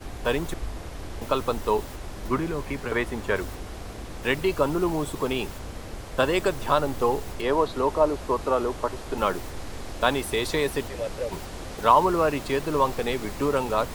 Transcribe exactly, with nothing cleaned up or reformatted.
ధరించి సంకల్పంతో గుడిలోకి ప్రవేశించారు. రెడ్డి కన్నులు మూసుకొని తదేక ధ్యానంతో ఏవో శ్లోకాలు స్తోత్రాలు పఠిస్తున్నాడు. కానీ శేషయ్య శెట్టి మాత్రం రాముల వారి చేతుల వంకనే విడ్డూరంగా